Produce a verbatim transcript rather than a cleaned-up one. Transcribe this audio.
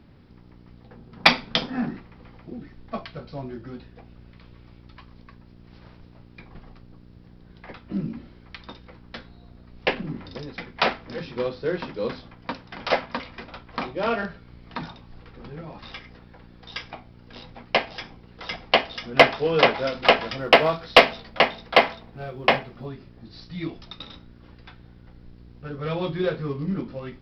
Mm. Holy fuck, that's on there good. Mm. There she goes, there she goes. You got her. Got it off. When that pulley like that, like a hundred bucks. That would have to pulley. It's steel. But, but I won't do that to aluminum pulley.